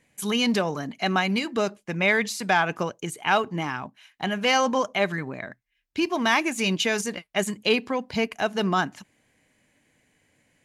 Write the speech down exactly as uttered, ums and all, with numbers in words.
It's Lian Dolan, and my new book, The Marriage Sabbatical, is out now and available everywhere. People magazine chose it as an April pick of the month.